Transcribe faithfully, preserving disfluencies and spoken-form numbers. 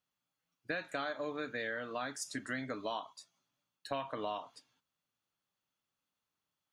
That guy over there likes to drink a lot, talk a lot.